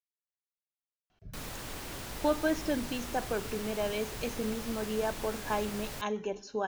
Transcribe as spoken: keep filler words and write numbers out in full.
Fue puesto en pista por primera vez ese mismo día por Jaime Alguersuari.